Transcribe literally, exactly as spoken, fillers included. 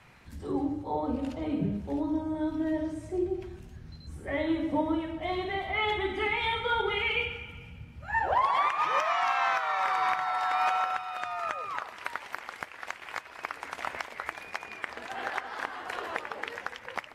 Do for you, baby, for the love that I see. Say for you, baby, every day of the week.